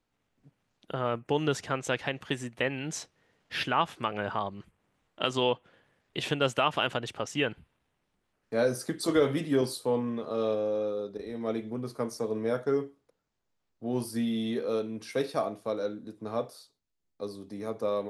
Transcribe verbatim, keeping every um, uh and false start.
äh, Bundeskanzler, kein Präsident Schlafmangel haben. Also, ich finde, das darf einfach nicht passieren. Ja, es gibt sogar Videos von äh, der ehemaligen Bundeskanzlerin Merkel, wo sie äh, einen Schwächeanfall erlitten hat. Also die hat da